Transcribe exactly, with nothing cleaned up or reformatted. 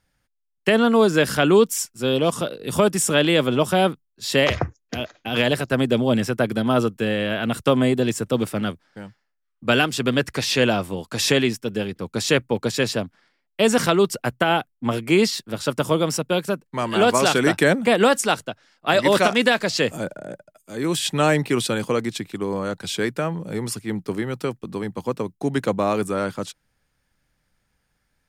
תן לנו איזה חלוץ, זה לא, יכול להיות ישראלי, אבל לא חייב, שהרי עליך תמיד אמרו, אני אעשה את ההקדמה הזאת, הנחתום מעיד על עיסתו בפניו. כן. בלם שבאמת קשה לעבור, קשה להסתדר איתו, קשה פה, קשה שם. איזה חלוץ אתה מרגיש, ועכשיו אתה יכול גם לספר קצת, מה, לא הצלחת. שלי, כן? כן, לא הצלחת. או לך, תמיד היה קשה. היו שניים, כאילו, שאני יכול להגיד שכאילו היה קשה איתם, היו משחקים טובים יותר, טובים פחות, אבל קוביקה בארץ זה היה אחד ש...